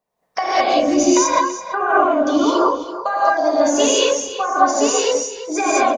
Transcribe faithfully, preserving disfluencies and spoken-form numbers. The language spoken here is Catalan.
tres, un, vint-i-u, quatre, trenta-sis, quatre, sis, zero.